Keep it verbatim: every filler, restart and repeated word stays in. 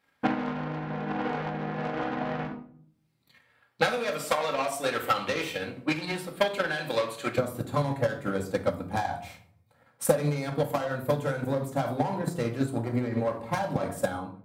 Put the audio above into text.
Now that we have a solid oscillator foundation, we can use the filter and envelopes to adjust the tonal characteristic of the patch. Setting the amplifier and filter envelopes to have longer stages will give you a more pad-like sound